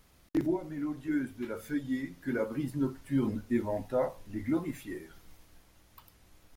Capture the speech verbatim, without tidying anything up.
Les voix mélodieuses de la feuillée que la brise nocturne éventa les glorifièrent.